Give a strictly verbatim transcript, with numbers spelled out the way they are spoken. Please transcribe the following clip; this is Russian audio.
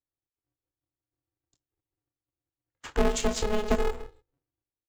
Включить видео.